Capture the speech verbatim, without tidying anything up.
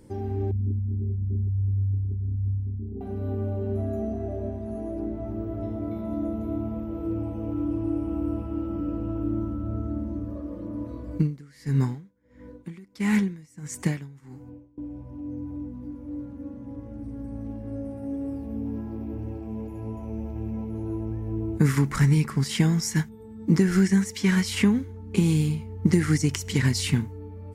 Doucement, le calme s'installe en vous. Vous prenez conscience de vos inspirations et de vos expirations.